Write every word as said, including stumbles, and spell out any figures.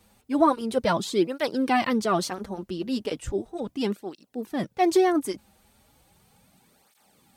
有网民就表示，原本应该按照相同比例给储户垫付一部分，但这样子